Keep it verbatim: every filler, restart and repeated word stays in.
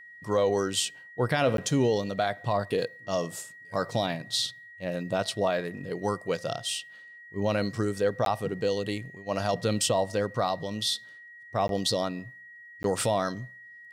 growers. We're kind of a tool in the back pocket of yeah. our clients, and that's why they, they work with us. We want to improve their profitability. We want to help them solve their problems, problems on your farm.